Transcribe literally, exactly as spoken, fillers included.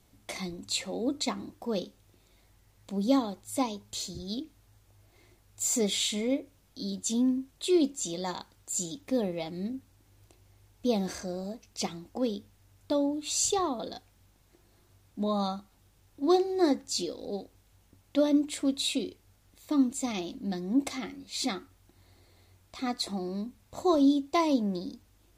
恳求掌柜不要再提。此时已经聚集了几个人，便和掌柜都笑了。我温了酒，端出去放在门槛上，他从破衣袋里